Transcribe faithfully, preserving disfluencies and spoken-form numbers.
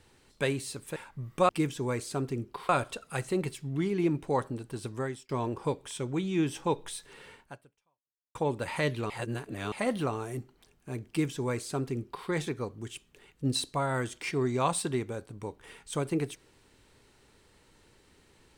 base effect, but gives away something. But I think it's really important that there's a very strong hook. So we use hooks at the top called the headline. And that now headline uh, gives away something critical, which inspires curiosity about the book. So I think it's